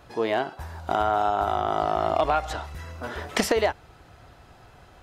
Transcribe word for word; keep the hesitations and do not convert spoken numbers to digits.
को यहाँ अभाव छ। त्यसैले